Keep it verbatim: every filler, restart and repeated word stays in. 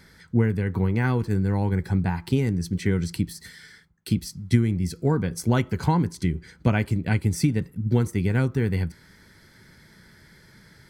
where they're going out and they're all going to come back in. This material just keeps keeps doing these orbits like the comets do. But I can I can see that once they get out there, they have